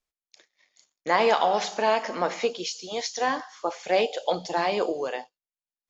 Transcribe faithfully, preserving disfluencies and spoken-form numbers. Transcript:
Nije ôfspraak mei Vicky Stienstra foar freed om trije oere.